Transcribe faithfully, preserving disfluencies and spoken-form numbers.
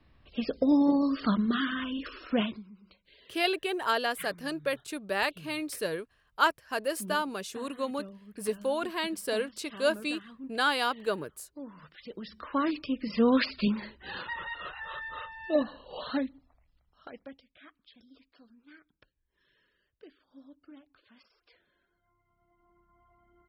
is all for my friend. کھیلہِ کٮ۪ن اعلیٰ سطحن پٮ۪ٹھ چھُ بیک ہینڈ سرو اتھ حدس تام مشہوٗر گوٚمُت زِ فور ہینڈ سرو چھِ کٲفی نایاب گٔمٕژ۔ Oh, but it was quite exhausting. Oh, I, I'd better catch a little nap before breakfast.